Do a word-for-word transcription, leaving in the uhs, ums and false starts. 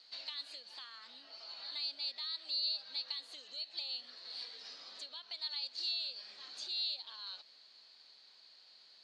การสื่อสารในในด้านนี้ในการสื่อด้วยเพลงถือว่าเป็นอะไรที่ที่